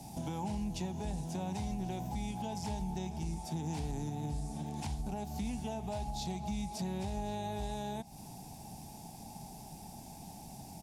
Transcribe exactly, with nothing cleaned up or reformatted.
به اون که بهترین رفیق زندگیته، رفیق بچگیته.